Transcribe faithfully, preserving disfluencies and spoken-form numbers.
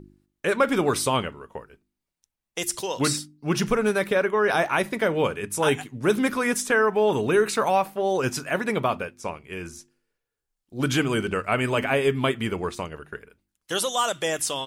It might be the worst song ever recorded. It's close. Would Would you put it in that category? I, I think I would. It's like I, rhythmically, it's terrible. The lyrics are awful. It's everything about that song is legitimately the dirt. I mean, like I, it might be the worst song ever created. There's a lot of bad songs